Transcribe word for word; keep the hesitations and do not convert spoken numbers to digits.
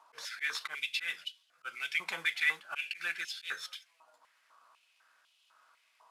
face can be changed, but nothing can be changed until it is faced.